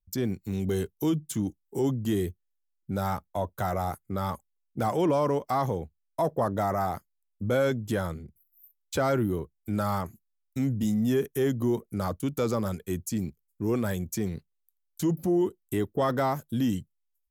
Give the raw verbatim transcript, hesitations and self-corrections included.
eighteen mgbe otu oge na ọkara na na ụlọọrụ ahụ ọ kwagara Belgian Chariot na mbinye ego na two thousand eighteen ruo nineteen tupu ịkwaga Lille.